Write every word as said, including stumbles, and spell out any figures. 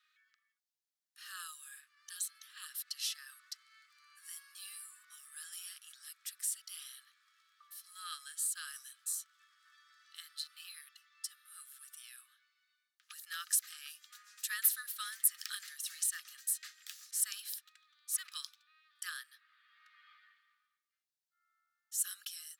Power doesn't have to shout. The new Aurelia electric sedan. Flawless silence. Engineered to move with you. With Knox Pay, transfer funds in under three seconds. Safe, simple, done. Some kids